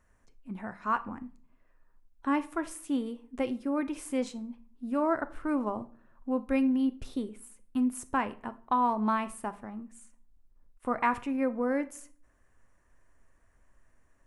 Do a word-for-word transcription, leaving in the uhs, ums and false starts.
in her hot one, I foresee that your decision, your approval, will bring me peace in spite of all my sufferings. For after your words,